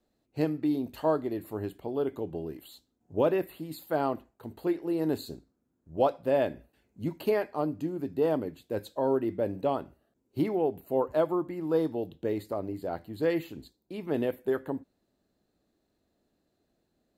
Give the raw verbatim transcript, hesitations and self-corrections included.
him being targeted for his political beliefs. What if he's found completely innocent? What then? You can't undo the damage that's already been done. He will forever be labeled based on these accusations, even if they're completely